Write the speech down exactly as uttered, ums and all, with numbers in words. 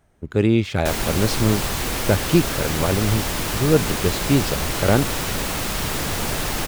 گریز شایع کرنس منٛز تحقیق کرن والٮ۪ن ہٕنٛز غٲر دلچسپی ظٲہر کران۔